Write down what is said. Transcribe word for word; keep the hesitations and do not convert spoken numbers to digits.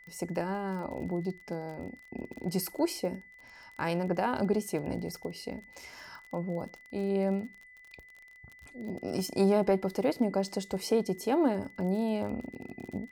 Всегда будет дискуссия, а иногда агрессивная дискуссия. Вот. И, и я опять повторюсь, мне кажется, что все эти темы, они